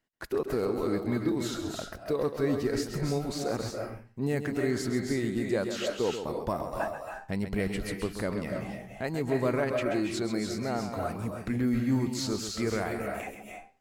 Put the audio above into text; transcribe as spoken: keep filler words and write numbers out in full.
Кто-то ловит медуз, а кто-то ест мусор. Некоторые святые едят, что попало. Они прячутся под камнями. Они выворачиваются наизнанку, они плюются спиралями.